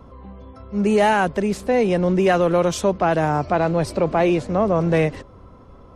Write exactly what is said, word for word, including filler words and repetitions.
Un día triste y en un día doloroso para, para nuestro país, ¿no? Donde